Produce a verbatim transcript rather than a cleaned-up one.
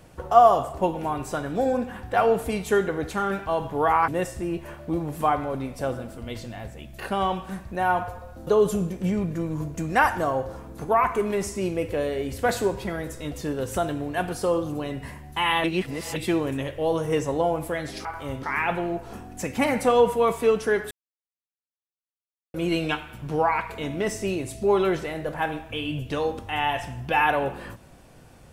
of Pokemon Sun and Moon that will feature the return of Brock, Misty. We will provide more details and information as they come. Now, those who do, you do, who do not know, Brock and Misty make a special appearance into the Sun and Moon episodes when Ash and all of his Alolan friends try and travel to Kanto for a field trip, meeting Brock and Misty, and spoilers, they end up having a dope ass battle.